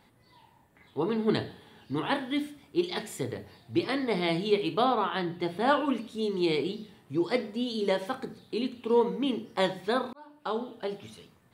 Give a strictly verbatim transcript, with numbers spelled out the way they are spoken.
ومن هنا نعرف الأكسدة بأنها هي عبارة عن تفاعل كيميائي يؤدي إلى فقد إلكترون من الذرة أو الجزيء.